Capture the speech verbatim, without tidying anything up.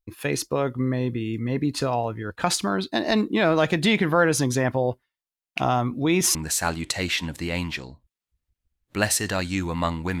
Facebook, maybe, maybe to all of your customers. And, and you know, like a deconvert as an example, um, we... The salutation of the angel. Blessed are you among women.